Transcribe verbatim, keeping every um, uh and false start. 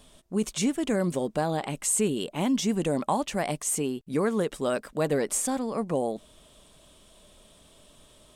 With Juvederm Volbella X C and Juvederm Ultra X C, your lip look, whether it's subtle or bold,